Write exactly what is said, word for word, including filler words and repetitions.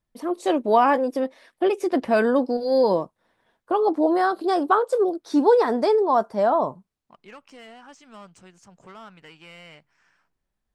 상추를 보아하니 좀 퀄리티도 별로고 그런 거 보면 그냥 이 빵집 뭔가 기본이 안 되는 것 같아요. 어, 이렇게 하시면 저희도 참 곤란합니다. 이게